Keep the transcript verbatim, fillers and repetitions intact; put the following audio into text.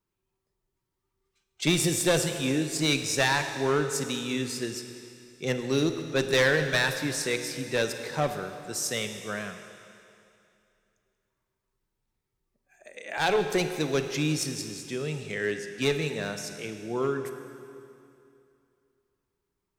Jesus doesn't use the exact words that he uses in Luke, but there in Matthew six, he does cover the same ground. I don't think that what Jesus is doing here is giving us a word